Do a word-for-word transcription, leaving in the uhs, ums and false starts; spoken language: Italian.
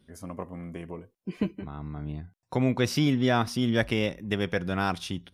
che sono proprio un debole. Mamma mia. Comunque Silvia, Silvia che deve perdonarci